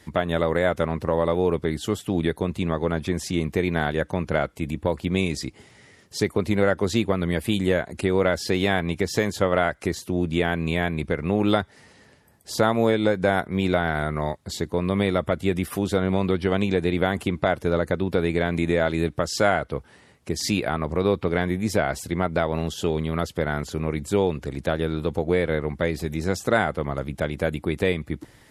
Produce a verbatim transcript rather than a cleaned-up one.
Compagna laureata non trova lavoro per il suo studio e continua con agenzie interinali a contratti di pochi mesi. Se continuerà così quando mia figlia, che ora ha sei anni, che senso avrà che studi anni e anni per nulla? Samuel da Milano. Secondo me l'apatia diffusa nel mondo giovanile deriva anche in parte dalla caduta dei grandi ideali del passato, che sì, hanno prodotto grandi disastri, ma davano un sogno, una speranza, un orizzonte. L'Italia del dopoguerra era un paese disastrato, ma la vitalità di quei tempi